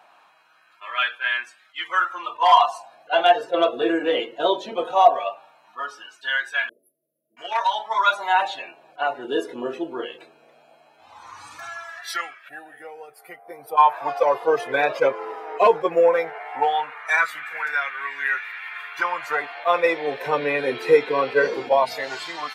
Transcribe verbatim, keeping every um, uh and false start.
Alright fans, you've heard it from the boss. That match is coming up later today. El Chupacabra versus Derek Samuels. More All-Pro Wrestling action after this commercial break. So here we go. Let's kick things off with our first matchup of the morning. Wrong, as we pointed out earlier, Dylan Drake unable to come in and take on Derek the Boss Sanders. He was